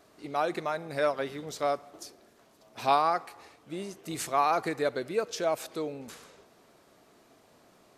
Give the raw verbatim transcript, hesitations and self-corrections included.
Im Allgemeinen, Herr Regierungsrat Haag, wie die Frage der Bewirtschaftung